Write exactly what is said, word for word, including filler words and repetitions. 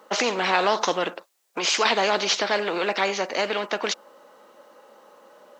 فين ما هي علاقة برضه، مش واحد هيقعد يشتغل ويقول لك عايزة أتقابل وأنت كل